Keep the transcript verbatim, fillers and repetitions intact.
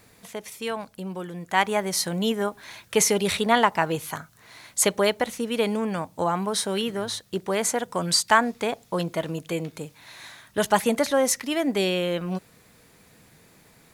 Percepción involuntaria de sonido que se origina en la cabeza. Se puede percibir en uno o ambos oídos y puede ser constante o intermitente. Los pacientes lo describen de